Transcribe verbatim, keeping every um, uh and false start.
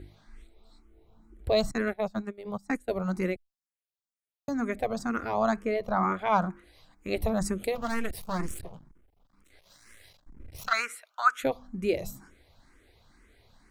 puede ser una relación del mismo sexo, pero no tiene que ser que esta persona ahora quiere trabajar en esta relación, quiere poner el esfuerzo. seis, ocho, diez.